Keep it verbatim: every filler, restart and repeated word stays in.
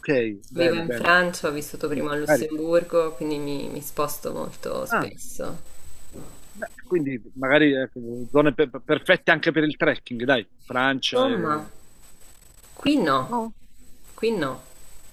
Ok, Vivo bene, in bene. Francia, ho vissuto prima a Bene. Lussemburgo, quindi mi, mi sposto molto Ah, spesso. beh, quindi magari ecco, zone per- perfette anche per il trekking, dai, Francia Insomma, e... qui no, No? qui no.